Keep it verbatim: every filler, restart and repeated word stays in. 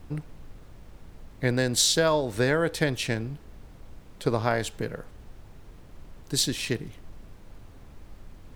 and then sell their attention to the highest bidder. This is shitty.